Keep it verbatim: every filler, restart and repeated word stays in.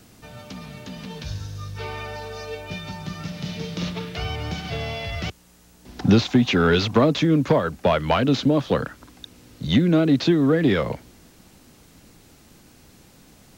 This feature is brought to you in part by Midas Muffler, U ninety-two Radio.